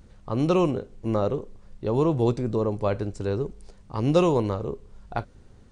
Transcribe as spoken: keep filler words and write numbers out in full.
అందరూ ఉన్నారు, ఎవరు భౌతిక దూరం పాటించలేదు, అందరూ ఉన్నారు.